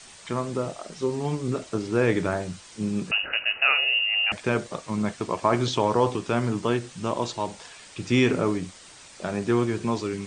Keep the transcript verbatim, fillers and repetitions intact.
الكلام ده اظن لا. ازاي يا جدعان؟ إن- انك تبقى انك تبقى في عجز سعرات وتعمل دايت ده اصعب كتير قوي. يعني دي وجهة نظري.